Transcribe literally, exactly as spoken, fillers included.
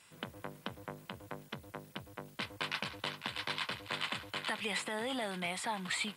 Der bliver stadig lavet masser af musik,